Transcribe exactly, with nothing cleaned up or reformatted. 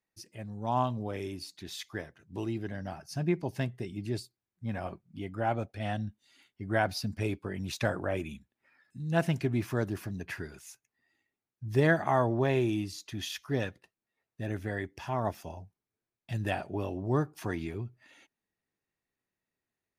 and wrong ways to script, believe it or not. Some people think that you just, you know, you grab a pen, you grab some paper, and you start writing. Nothing could be further from the truth. There are ways to script that are very powerful and that will work for you.